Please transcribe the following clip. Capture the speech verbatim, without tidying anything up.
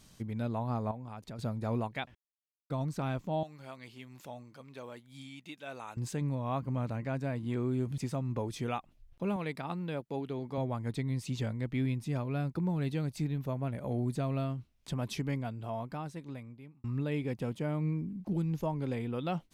裏面咧啷下啷下，走上走落噶。講晒方向嘅欠奉，咁就話易跌啊難升喎，咁啊大家真係要要小心部署啦。好啦，我哋簡略報道過環球證券市場嘅表現之後呢，咁我哋將個焦點放翻嚟澳洲啦。尋日儲備銀行加息零點五厘嘅，就將官方嘅利率啦